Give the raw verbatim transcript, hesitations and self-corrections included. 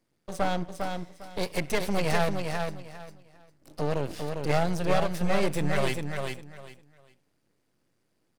Um, it, it definitely it had, had a lot of, a lot of downs about it for me. It didn't really, didn't really